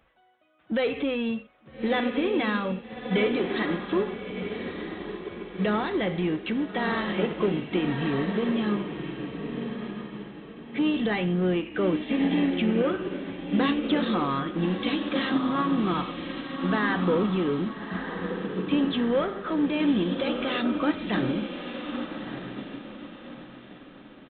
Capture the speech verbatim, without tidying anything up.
Vậy thì làm thế nào để được hạnh phúc? Đó là điều chúng ta hãy cùng tìm hiểu với nhau. Khi loài người cầu xin Thiên Chúa ban cho họ những trái cam ngon ngọt và bổ dưỡng, Thiên Chúa không đem những trái cam có sẵn